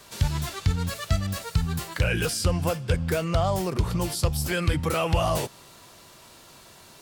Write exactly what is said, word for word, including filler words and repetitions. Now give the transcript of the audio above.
Колесом водоканал рухнул в собственный провал.